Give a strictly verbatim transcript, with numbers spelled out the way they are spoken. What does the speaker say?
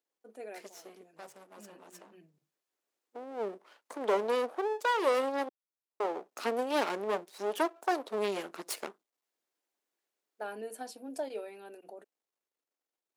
선택을 할 것 그치. 같기는 해. 맞아, 맞아, 음, 맞아. 음, 오, 그럼 너는 혼자 여행하는 거 가능해? 아니면 무조건 동행이랑 같이 가? 나는 사실 혼자 여행하는 거를